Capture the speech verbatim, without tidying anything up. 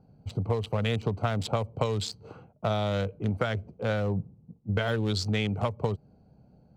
Washington Post, Financial Times, HuffPost. Uh, in fact, uh, Barry was named HuffPost